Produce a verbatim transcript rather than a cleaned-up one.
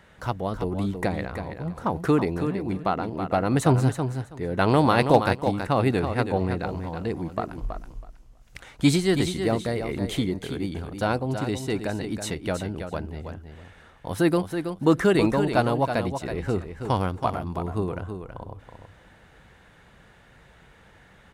较无法度理解啦。讲较有可能啊，为别人为别人要创啥？对，人拢嘛爱顾家己，较有迄个遐讲的人吼，咧为别人。其实这就是了解缘起缘得理吼，知影讲这个世间的一切交咱有关系。哦，所以讲，无可能讲干那我家己一个好，看人别人无好啦。